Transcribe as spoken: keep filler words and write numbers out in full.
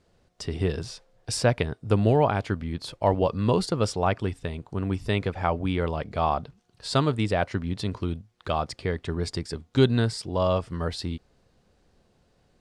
to his. Second, the moral attributes are what most of us likely think when we think of how we are like God. Some of these attributes include God's characteristics of goodness, love, mercy,